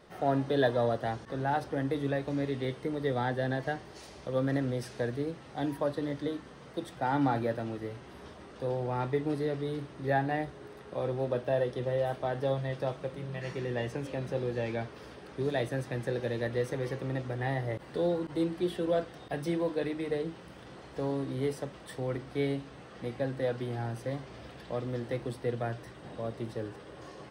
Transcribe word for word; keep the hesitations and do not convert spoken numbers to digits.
Phone पे लगा हुआ था। तो लास्ट ट्वेंटी जुलाई को मेरी डेट थी, मुझे वहाँ जाना था और वो मैंने मिस कर दी। अनफॉर्चुनेटली कुछ काम आ गया था मुझे, तो वहाँ पे मुझे अभी जाना है और वो बता रहे कि भाई आप आ जाओ, नहीं तो आपका तीन महीने के लिए लाइसेंस कैंसिल हो जाएगा। क्यों लाइसेंस कैंसिल करेगा, जैसे वैसे तो मैंने बनाया है। तो दिन की शुरुआत अजीब व गरीबी रही। तो ये सब छोड़ के निकलते अभी यहाँ से और मिलते कुछ देर बाद बहुत ही जल्द।